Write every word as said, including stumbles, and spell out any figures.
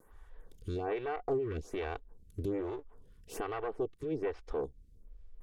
লাইলা আৰু ৰাছিয়া দুয়ো চানাবাছতকৈ জ্যেষ্ঠ।